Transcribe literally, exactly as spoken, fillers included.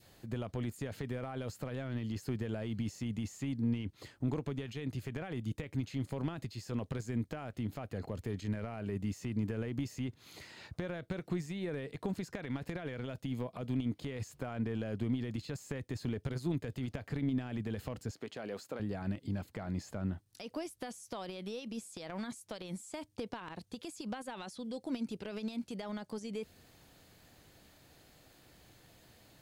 della Polizia Federale Australiana negli studi della A B C di Sydney. Un gruppo di agenti federali e di tecnici informatici sono presentati infatti al quartier generale di Sydney dell'A B C per perquisire e confiscare materiale relativo ad un'inchiesta del duemiladiciassette sulle presunte attività criminali delle forze speciali australiane in Afghanistan. E questa storia di A B C era una storia in sette parti che si basava su documenti provenienti da una cosiddetta